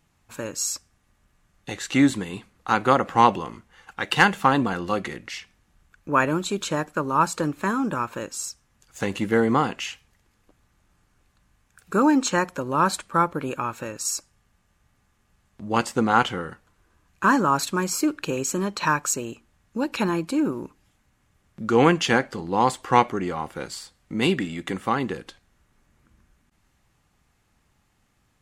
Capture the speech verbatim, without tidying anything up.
Office. Excuse me, I've got a problem. I can't find my luggage. Why don't you check the Lost and Found office? Thank you very much. Go and check the Lost Property office. What's the matter? I lost my suitcase in a taxi. What can I do? Go and check the Lost Property office. Maybe you can find it.